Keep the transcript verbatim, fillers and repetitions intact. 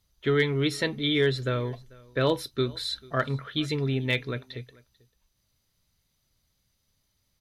During recent years, though, Bell's books are increasingly neglected.